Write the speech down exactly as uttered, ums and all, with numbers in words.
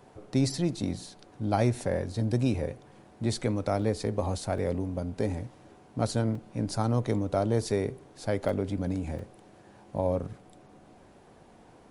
तीसरी चीज़ लाइफ है, ज़िंदगी है, जिसके मुताले से बहुत सारे अलूम बनते हैं। मसलन इंसानों के मुताले से साइकोलॉजी बनी है और